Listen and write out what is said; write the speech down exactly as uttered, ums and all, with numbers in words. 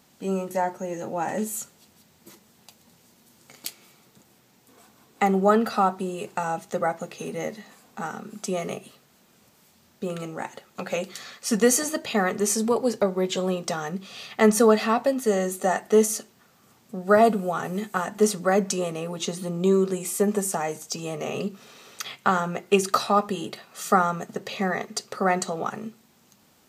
being exactly as it was, and one copy of the replicated um, D N A being in red. Okay, so this is the parent, this is what was originally done, and so what happens is that this red one, uh, this red D N A, which is the newly synthesized D N A, um, is copied from the parent, parental one.